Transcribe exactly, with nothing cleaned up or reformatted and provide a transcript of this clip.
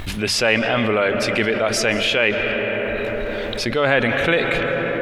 the same envelope to give it that same shape. So go ahead and click